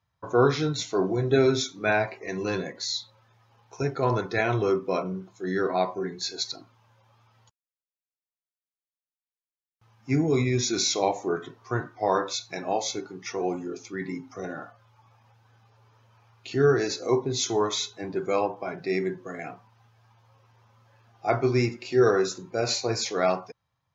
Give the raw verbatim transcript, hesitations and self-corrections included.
Versions for Windows, Mac, and Linux. Click on the Download button for your operating system. You will use this software to print parts and also control your three D printer. Cure is open source and developed by David Brown. I believe Cure is the best slicer out there.